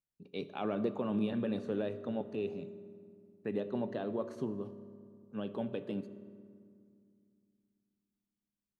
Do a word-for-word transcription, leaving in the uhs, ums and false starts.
Eh, hablar de economía en Venezuela es como que sería como que algo absurdo. No hay competencia.